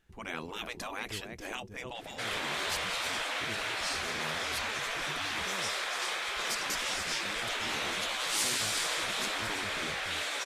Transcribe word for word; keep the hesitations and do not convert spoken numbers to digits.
Put our love into action to help people.